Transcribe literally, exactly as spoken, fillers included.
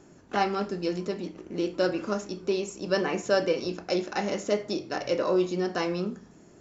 timer to be a little bit later because it tastes even nicer than if if I had set it like at the original timing